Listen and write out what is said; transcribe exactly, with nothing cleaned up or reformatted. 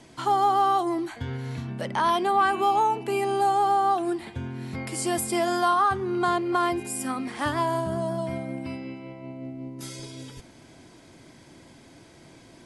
home, but I know I won't be alone, 'cause you're still on my mind somehow.